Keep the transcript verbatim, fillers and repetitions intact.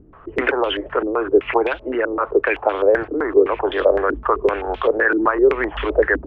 siempre lo has visto, ¿no?, desde fuera, y además toca estar dentro, y bueno, pues llevarlo esto con, con el mayor disfrute que